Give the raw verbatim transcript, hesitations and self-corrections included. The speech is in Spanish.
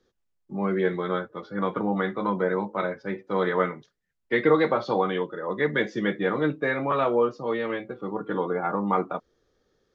Muy bien, bueno, entonces en otro momento nos veremos para esa historia. Bueno, ¿qué creo que pasó? Bueno, yo creo que me- si metieron el termo a la bolsa, obviamente fue porque lo dejaron mal